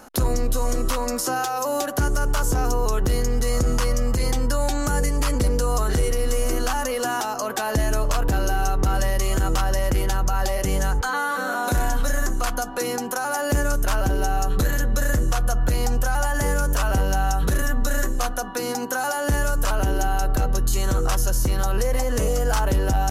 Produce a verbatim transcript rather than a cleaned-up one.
Tung tung tung sahur, ta ta ta sahur, din din din din dum, din din din do, liri li lari la, orcalero orcala, ballerina ballerina ballerina. Ah, brr brr patapim tralalero tralala, brr brr patapim tralalero tralala, brr brr patapim tralalero tralala, cappuccino assassino, liri li lari la.